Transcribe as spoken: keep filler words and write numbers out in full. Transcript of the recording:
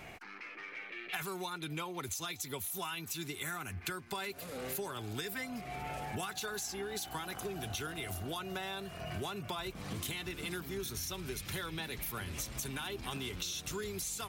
Ever wanted to know what it's like to go flying through the air on a dirt bike for a living? Watch our series chronicling the journey of one man, one bike, and candid interviews with some of his paramedic friends. Tonight on the Extreme Summer